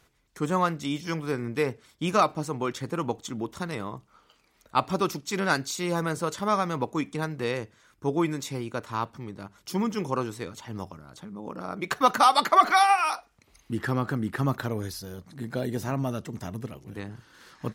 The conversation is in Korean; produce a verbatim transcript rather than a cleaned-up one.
교정한 지 이 주 정도 됐는데 이가 아파서 뭘 제대로 먹질 못하네요. 아파도 죽지는 않지 하면서 참아가며 먹고 있긴 한데 보고 있는 제 이가 다 아픕니다. 주문 좀 걸어주세요. 잘 먹어라, 잘 먹어라. 미카마카, 마카마카. 미카마카, 미카마카라고 했어요. 그러니까 이게 사람마다 좀 다르더라고요. 네. 어,